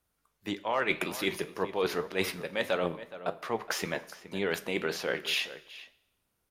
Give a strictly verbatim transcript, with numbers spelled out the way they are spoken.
The article seems to propose replacing the method of approximate nearest neighbor search